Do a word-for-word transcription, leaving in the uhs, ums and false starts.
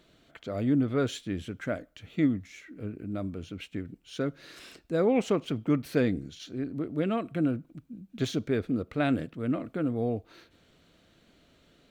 Our universities attract huge uh, numbers of students. So there are all sorts of good things. We're not going to disappear from the planet. We're not going to all